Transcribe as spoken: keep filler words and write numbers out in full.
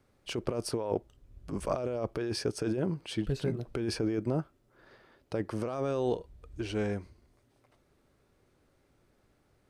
čo pracoval v Area päťdesiatsedem, či päťdesiatjeden. päťdesiatjeden, tak vravel, že